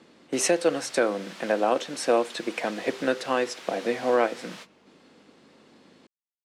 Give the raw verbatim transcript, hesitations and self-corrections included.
He sat on a stone and allowed himself to become hypnotized by the horizon.